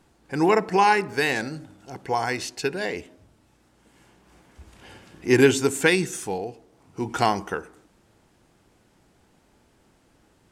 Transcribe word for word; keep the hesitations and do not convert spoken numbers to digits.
And what applied then applies today. It is the faithful who conquer.